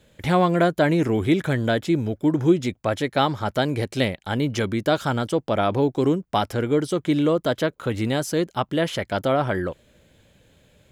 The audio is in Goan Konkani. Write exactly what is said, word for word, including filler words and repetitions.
मेळठ्यां वांगडा तांणी रोहिलखंडाची मुकुटभूंय जिखपाचें काम हातांत घेतलें आनी जबिता खानाचो पराभव करून पाथरगडचो किल्लो ताच्या खजिन्यासयत आपल्या शेकातळा हाडलो.